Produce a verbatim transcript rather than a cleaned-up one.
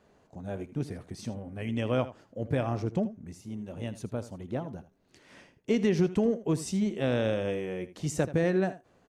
qu'on a avec nous. C'est-à-dire que si on a une erreur, on perd un jeton, mais si rien ne se passe, on les garde. Et des jetons aussi euh, qui s'appellent